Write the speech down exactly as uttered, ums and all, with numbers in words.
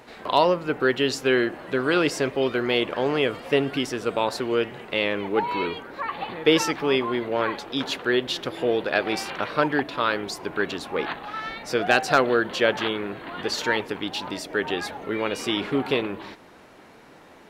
All of the bridges, they're, they're really simple. They're made only of thin pieces of balsa wood and wood glue. Basically, we want each bridge to hold at least one hundred times the bridge's weight. So that's how we're judging the strength of each of these bridges. We want to see who can